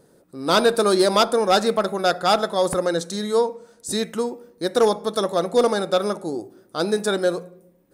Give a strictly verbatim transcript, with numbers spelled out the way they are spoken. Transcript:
నాణ్యతలో ఏమాత్రం రాజీ పడకుండా కార్లకు అవసరమైన స్టీరియో, సీట్లు, ఇతర ఉత్పత్తులకు అనుకూలమైన ధరలకు అందించడమే